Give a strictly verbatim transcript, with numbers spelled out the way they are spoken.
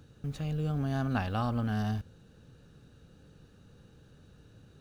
มันใช่เรื่องไหมมันหลายรอบแล้วนะ